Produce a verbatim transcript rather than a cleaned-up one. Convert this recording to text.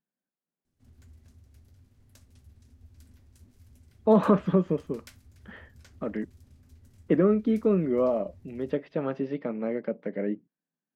ああ、そうそうそう。ある。え、ドンキーコングはめちゃくちゃ待ち時間長かったからい